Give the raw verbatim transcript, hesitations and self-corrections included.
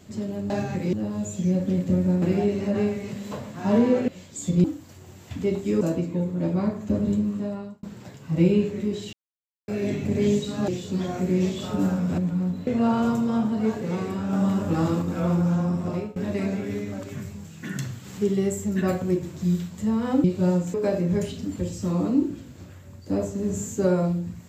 Hare Krishna, Hare Krishna, Krishna Krishna, Hare Rama, Hare Rama, Rama Rama, Hare Hare. Wir lesen Bhagavad Gita, sogar die höchste Person. Das ist äh,